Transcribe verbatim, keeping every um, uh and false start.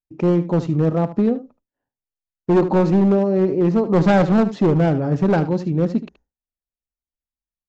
que cocine rápido, pero yo cocino eh, eso, o sea, eso es opcional, a veces la hago sin eso y